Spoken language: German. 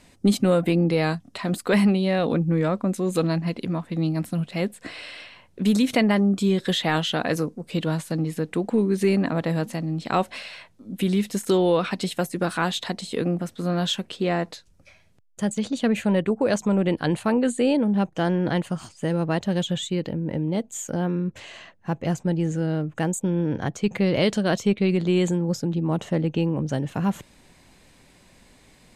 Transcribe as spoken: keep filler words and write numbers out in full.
Nicht nur wegen der Times Square-Nähe und New York und so, sondern halt eben auch wegen den ganzen Hotels. Wie lief denn dann die Recherche? Also okay, du hast dann diese Doku gesehen, aber da hört es ja nicht auf. Wie lief das so? Hat dich was überrascht? Hat dich irgendwas besonders schockiert? Tatsächlich habe ich von der Doku erstmal nur den Anfang gesehen und habe dann einfach selber weiter recherchiert im, im Netz. Ähm, habe erstmal diese ganzen Artikel, ältere Artikel gelesen, wo es um die Mordfälle ging, um seine Verhaftung.